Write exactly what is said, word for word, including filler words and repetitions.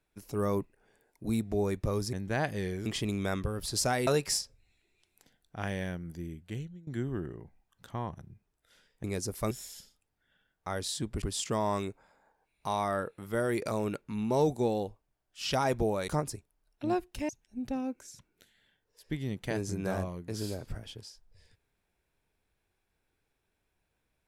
the throat, wee boy posing, and that is functioning member of society. Alex, I am the gaming guru, Khan. And as a fun, our super strong, our very own mogul, shy boy, Concy. I love cats and dogs. Speaking of cats isn't and that, dogs, isn't that precious?